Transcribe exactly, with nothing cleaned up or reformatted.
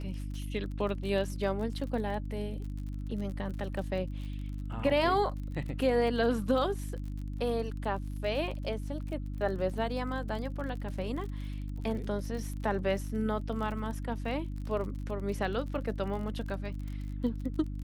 Qué difícil, por Dios. Yo amo el chocolate y me encanta el café. Ah, Creo okay. que de los dos, el café es el que tal vez haría más daño por la cafeína. Okay. Entonces, tal vez no tomar más café por, por mi salud, porque tomo mucho café.